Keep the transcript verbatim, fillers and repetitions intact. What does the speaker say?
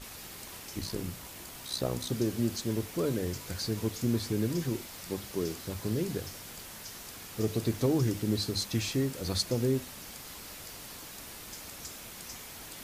Když jsem sám v sobě vnitřně odpojený, tak se od té mysli nemůžu odpojit, to jako nejde. Proto ty touhy, tu mysl stišit a zastavit,